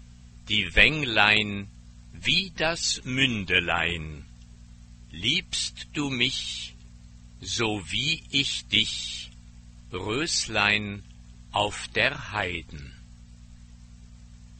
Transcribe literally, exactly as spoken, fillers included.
Die Wänglein wie das Mündelein, liebst du mich, so wie ich dich, Röslein auf der Heiden.